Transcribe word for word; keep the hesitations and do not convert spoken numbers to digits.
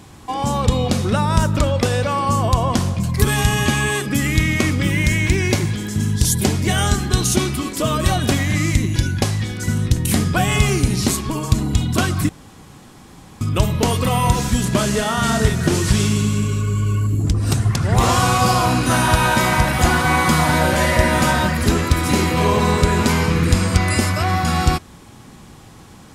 La troverò, credimi, studiando su tutorial di Cubase punto it. Non potrò più sbagliare così. Buon Natale a tutti voi.